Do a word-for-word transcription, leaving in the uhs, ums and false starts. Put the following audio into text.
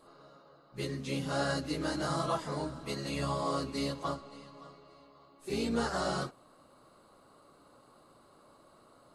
بالجهاد منار حب اليودق في مآب